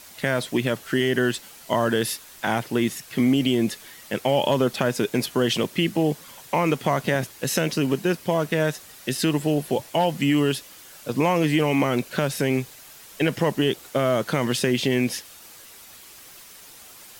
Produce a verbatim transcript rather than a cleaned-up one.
cast, we have creators, artists, athletes, comedians, and all other types of inspirational people on the podcast. Essentially, with this podcast, it's suitable for all viewers as long as you don't mind cussing, inappropriate uh, conversations,